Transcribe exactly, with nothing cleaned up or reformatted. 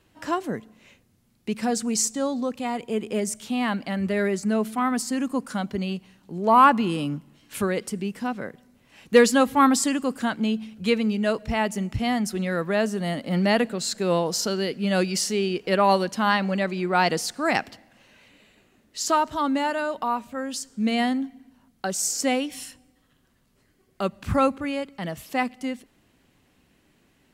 covered because we still look at it as C A M, and there is no pharmaceutical company lobbying for it to be covered. There's no pharmaceutical company giving you notepads and pens when you're a resident in medical school so that, you know, you see it all the time whenever you write a script. Saw Palmetto offers men a safe, appropriate, and effective